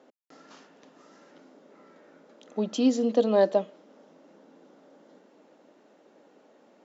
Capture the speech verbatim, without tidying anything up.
уйти из интернета